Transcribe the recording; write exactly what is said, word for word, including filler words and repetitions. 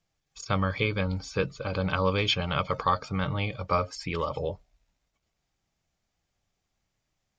Summer Haven sits at an elevation of approximately above sea level.